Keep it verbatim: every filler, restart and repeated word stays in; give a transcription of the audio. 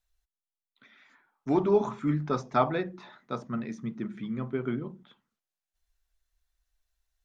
Wodurch fühlt das Tablet, dass man es mit dem Finger berührt?